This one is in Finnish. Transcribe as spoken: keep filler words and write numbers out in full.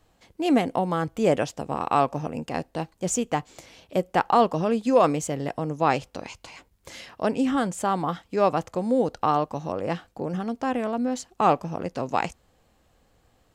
Nimenomaan tiedostavaa alkoholin käyttöä ja sitä, että alkoholin juomiselle on vaihtoehtoja. On ihan sama, juovatko muut alkoholia, kunhan on tarjolla myös alkoholiton vaihtoehto.